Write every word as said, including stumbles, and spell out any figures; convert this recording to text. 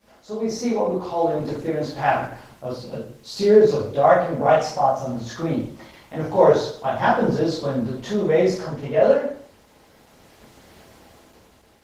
So we see what we call an interference pattern, a, a series of dark and bright spots on the screen. And of course, what happens is when the two rays come together,